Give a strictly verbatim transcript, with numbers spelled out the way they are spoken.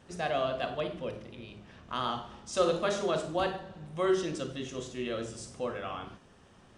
Is that uh, that whiteboard thingy. Uh, so the question was, what versions of Visual Studio is it supported on?